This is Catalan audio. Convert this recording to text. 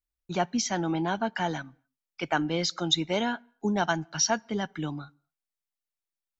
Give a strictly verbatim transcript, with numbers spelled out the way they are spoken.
Llapis s'anomenava càlam, que també es considera un avantpassat de la ploma.